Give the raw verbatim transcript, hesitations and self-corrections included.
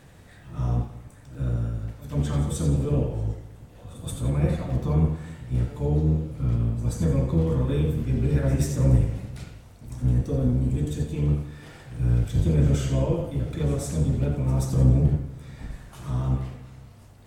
A v tom článku se mluvilo o stromech a o tom, jakou vlastně velkou roli v Bibli hrají stromy. Mně to nikdy předtím, předtím nedošlo, jak je vlastně Bible plná stromů. A